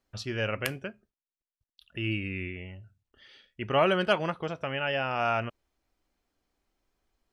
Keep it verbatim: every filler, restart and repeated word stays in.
así de repente. Y, y probablemente algunas cosas también haya...